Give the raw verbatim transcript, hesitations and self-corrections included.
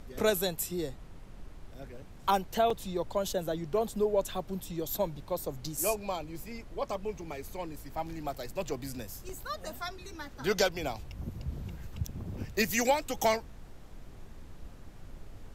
yeah. present here. Okay. And tell to your conscience that you don't know what happened to your son because of this. Young man, you see, what happened to my son is a family matter. It's not your business. It's not a family matter. Do you get me now? If you want to con...